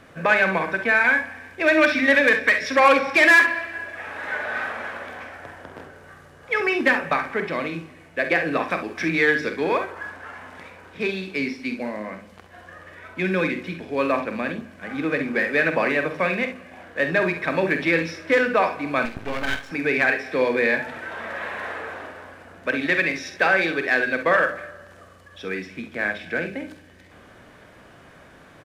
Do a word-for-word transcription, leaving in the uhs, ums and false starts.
Buy a motor car? You ain't know she living with Fitzroy Skinner? You mean that backer Johnny that got locked up about three years ago? He is the one. You know you take a whole lot of money, and even when he went, anybody never find it. And now he come out of jail, still got the money. Don't ask me where he had it stored where. But he living in style with Eleanor Burke. So is he cash driving?